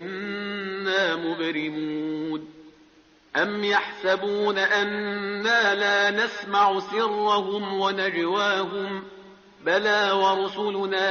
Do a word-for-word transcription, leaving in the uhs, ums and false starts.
إنا مبرمون أم يحسبون أنا لا نسمع سرهم ونجواهم بلى ورسلنا